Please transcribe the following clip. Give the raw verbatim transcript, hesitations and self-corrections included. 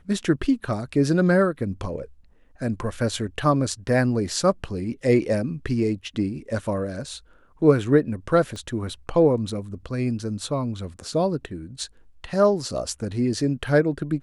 Mister Peacock is an American poet, and Professor Thomas Danley Suppley, A M, P H D, F R S, who has written a preface to his Poems of the Plains and Songs of the Solitudes, tells us that he is entitled to be